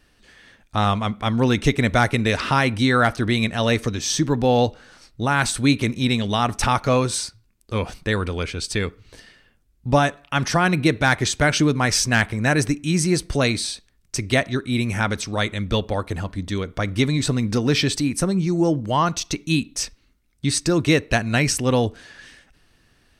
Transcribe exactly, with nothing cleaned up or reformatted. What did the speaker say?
Um, I'm, I'm really kicking it back into high gear after being in L A for the Super Bowl last week and eating a lot of tacos. Oh, they were delicious too. But I'm trying to get back, especially with my snacking. That is the easiest place to get your eating habits right, and Built Bar can help you do it by giving you something delicious to eat, something you will want to eat. You still get that nice little